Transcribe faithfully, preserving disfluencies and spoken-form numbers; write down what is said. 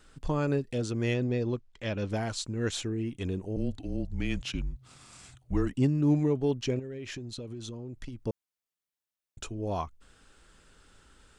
upon it as a man may look at a vast nursery in an old, old mansion where innumerable generations of his own people to walk.